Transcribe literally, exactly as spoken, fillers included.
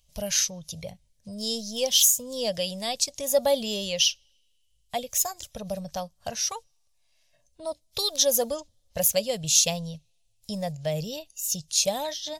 Прошу тебя, не ешь снега, иначе ты заболеешь. Александр пробормотал «хорошо», но тут же забыл про свое обещание. И на дворе сейчас же